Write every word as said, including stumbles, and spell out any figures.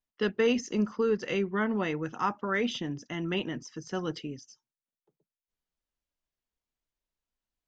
The base includes a runway with operations and maintenance facilities.